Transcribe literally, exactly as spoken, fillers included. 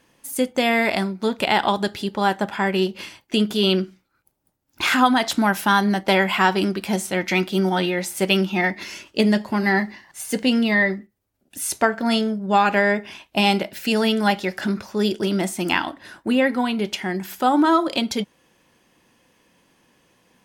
sit there and look at all the people at the party thinking how much more fun that they're having because they're drinking while you're sitting here in the corner, sipping your sparkling water and feeling like you're completely missing out. We are going to turn FOMO into